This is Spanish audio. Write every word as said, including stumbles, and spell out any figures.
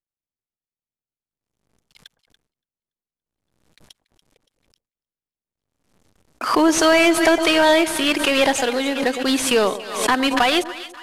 Justo esto te iba a decir, que vieras Orgullo y Prejuicio. A mi país